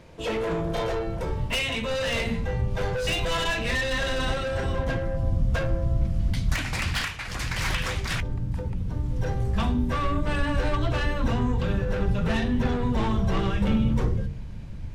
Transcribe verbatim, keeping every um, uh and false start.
Anybody sing like you? Come from Alabama with a banjo on my knee.